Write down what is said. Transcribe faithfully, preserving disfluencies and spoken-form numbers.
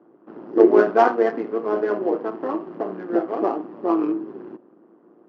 So where's that where people got their water from? From the river? From, from